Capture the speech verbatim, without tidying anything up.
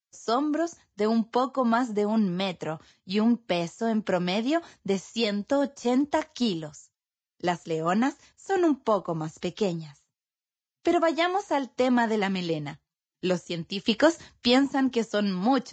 hombros de un poco más de un metro y un peso en promedio de ciento ochenta kilos. Las leonas son un poco más pequeñas. Pero vayamos al tema de la melena. Los científicos piensan que son muchos